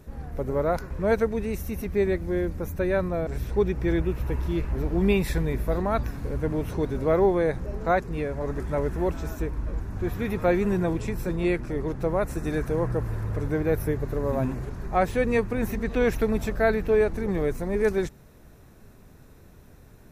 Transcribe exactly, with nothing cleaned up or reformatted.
по дворах. Но это будет вести теперь якби постоянно. Сходы перейдут в такий уменьшенный формат. Это будут сходы дворовые, хатние, может быть, новотворчости. То есть люди повинны научиться не гуртоваться для того, как продавлять свои потребования. А сегодня, в принципе, то, что мы чекали, то и отрымливается. Мы ведали,